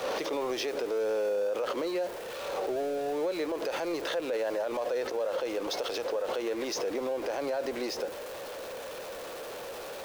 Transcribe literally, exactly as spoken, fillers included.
التكنولوجيات الرقميه، ويولي الممتحن يتخلى يعني على المعطيات الورقيه، المستخرجات الورقيه، الليسته. اليوم الممتحن يعدي بليسته.